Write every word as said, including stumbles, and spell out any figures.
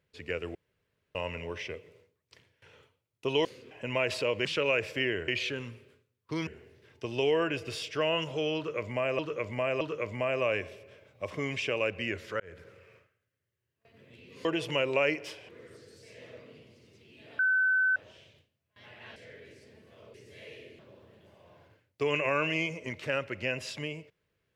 together with psalm and worship. The Lord and my salvation shall I fear. Whom the Lord is the stronghold of my of my of my life. Of whom shall I be afraid? The Lord is my light. Though an army encamp against me,